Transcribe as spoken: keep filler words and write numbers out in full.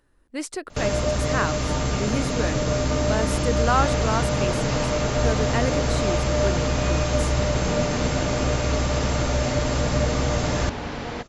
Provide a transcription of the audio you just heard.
This took place at his house, in his room, where stood large glass cases filled with elegant shoes and brilliant boots.